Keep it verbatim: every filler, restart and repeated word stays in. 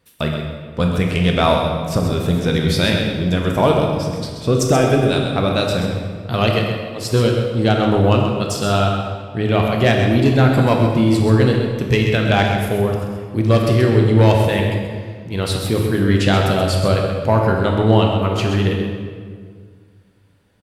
like when thinking about some of the things that he was saying. We never thought about those things. So let's dive into that. How about that, Sam? I like it. Let's do it. You got number one. Let's uh, read it off. Again, we did not come up with these. We're going to debate them back and forth. We'd love to hear what you all think. You know, so feel free to reach out to us. But Parker, number one, why don't you read it?